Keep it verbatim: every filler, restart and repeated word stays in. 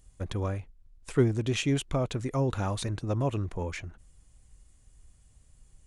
went away, through the disused part of the old house into the modern portion.